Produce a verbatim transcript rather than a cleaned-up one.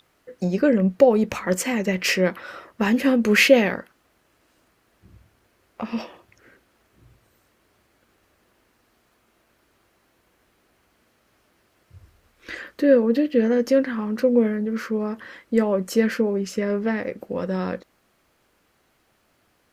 一个人抱一盘菜在吃，完全不 share。哦。对，我就觉得经常中国人就说要接受一些外国的